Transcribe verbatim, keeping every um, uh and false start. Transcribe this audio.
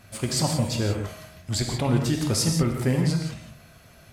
Afrique sans frontières. Nous écoutons le titre Simple Things